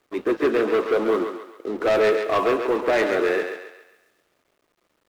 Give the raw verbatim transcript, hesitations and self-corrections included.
unitățile de învățământ în care avem containere